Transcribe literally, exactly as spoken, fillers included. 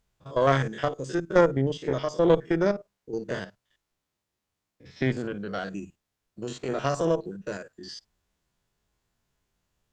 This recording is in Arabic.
واحد لحلقة ستة في مشكلة حصلت كده وانتهت. السيزون اللي بعديه مشكلة حصلت وانتهت.